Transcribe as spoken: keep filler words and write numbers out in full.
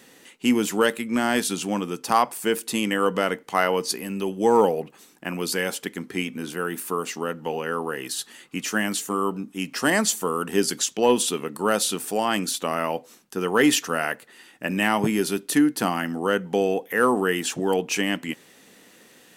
He was recognized as one of the top fifteen aerobatic pilots in the world and was asked to compete in his very first Red Bull Air race. He transferred, he transferred his explosive, aggressive flying style to the racetrack, and now he is a two-time Red Bull Air Race world champion.